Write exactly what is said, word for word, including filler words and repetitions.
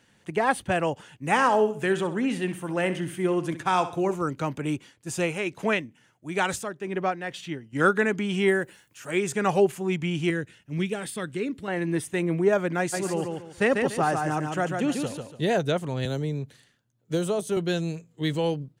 the gas pedal. Now there's a reason for Landry Fields and Kyle Korver and company to say, hey, Quinn, we got to start thinking about next year. You're going to be here. Trey's going to hopefully be here. And we got to start game planning this thing. And we have a nice, nice little, little sample, sample size now to try to, try to do, do so. so. Yeah, definitely. And, I mean, there's also been – we've all